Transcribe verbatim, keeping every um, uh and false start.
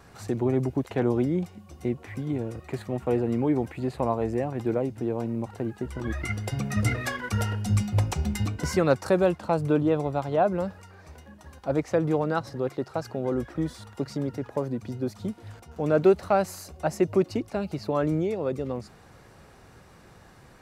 C'est brûler beaucoup de calories et puis euh, qu'est-ce que vont faire les animaux? Ils vont puiser sur la réserve et de là il peut y avoir une mortalité qui en découle. Ici on a de très belles traces de lièvre variables. Avec celle du renard, ça doit être les traces qu'on voit le plus proximité proche des pistes de ski. On a deux traces assez petites hein, qui sont alignées, on va dire dans le